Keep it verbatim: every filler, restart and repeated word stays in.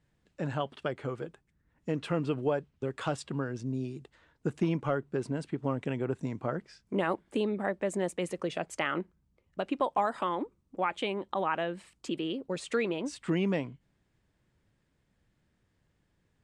and helped by COVID in terms of what their customers need. The theme park business, people aren't going to go to theme parks. No, theme park business basically shuts down. But people are home watching a lot of T V or streaming. Streaming.